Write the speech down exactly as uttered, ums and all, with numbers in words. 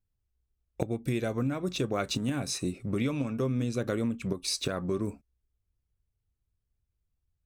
Obupiira buna bukye bwa kinyaatsi buri omunda omu maizi agari omu kibokisi kya buru.